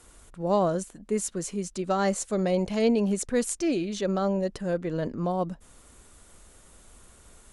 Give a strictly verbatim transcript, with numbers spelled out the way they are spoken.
was that this was his device for maintaining his prestige among the turbulent mob.